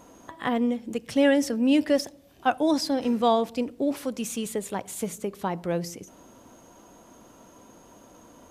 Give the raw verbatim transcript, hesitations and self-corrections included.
and the clearance of mucus are also involved in awful diseases like cystic fibrosis.